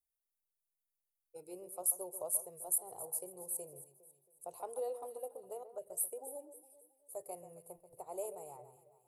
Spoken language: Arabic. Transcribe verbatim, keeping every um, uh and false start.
ما بين فصل وفصل مثلا او سن وسن. فالحمد لله الحمد لله كنت دايما بكسبهم، فكان كانت علامة يعني.